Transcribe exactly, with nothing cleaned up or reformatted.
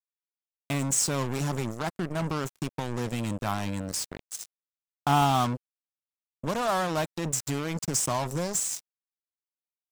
And so we have a record number of people living and dying in the streets. Um, what are our electeds doing to solve this?